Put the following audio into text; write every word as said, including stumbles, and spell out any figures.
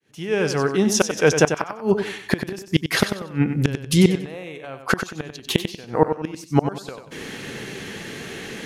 ideas or insights as to how could this become the D N A of Christian education, or at least more so.